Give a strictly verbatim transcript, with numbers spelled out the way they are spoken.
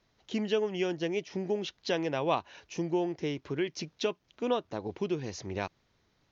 김정은 위원장이 중공식장에 나와 중공 테이프를 직접 끊었다고 보도했습니다.